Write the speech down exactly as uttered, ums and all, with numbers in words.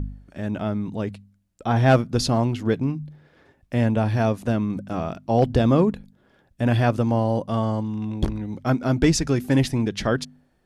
and I'm like, I have the songs written, and I have them uh, all demoed, and I have them all. Um, I'm I'm basically finishing the charts.